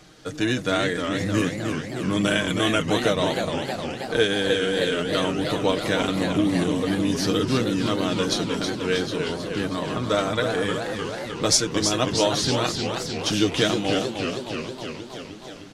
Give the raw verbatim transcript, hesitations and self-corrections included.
Attività che non è, non è poca roba. E abbiamo avuto qualche anno buio all'inizio del duemila, ma adesso abbiamo ripreso a pieno andare e la settimana prossima ci giochiamo